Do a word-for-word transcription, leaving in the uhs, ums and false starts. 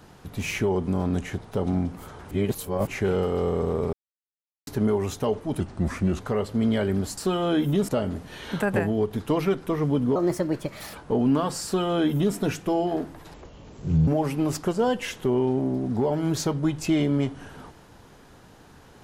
Еще одно, значит, там я уже стал путать, потому что несколько раз меняли места единствами. Да-да. Вот, и тоже, это тоже будет главное событие. У нас единственное, что можно сказать, что главными событиями